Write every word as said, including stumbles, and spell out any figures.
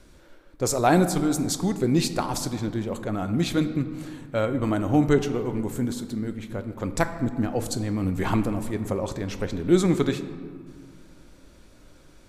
Das alleine zu lösen ist gut, wenn nicht, darfst du dich natürlich auch gerne an mich wenden. Äh, über meine Homepage oder irgendwo findest du die Möglichkeit, Kontakt mit mir aufzunehmen und wir haben dann auf jeden Fall auch die entsprechende Lösung für dich.